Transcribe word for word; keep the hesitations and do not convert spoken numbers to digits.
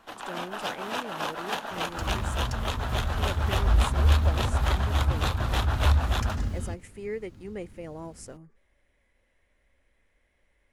stones are in reality primarily sentiment, who have been in the same place and have failed, as I fear that you may fail also.